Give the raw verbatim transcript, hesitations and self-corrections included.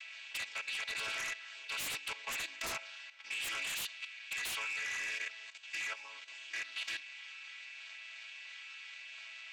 treinta millones de dólares, doscientos cuarenta millones que son, eh, digamos, el, el